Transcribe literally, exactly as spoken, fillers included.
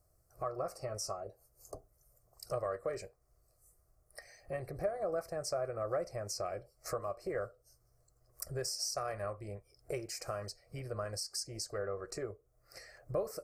our left-hand side of our equation. And comparing our left-hand side and our right-hand side from up here, this psi now being h times e to the minus xi squared over two, both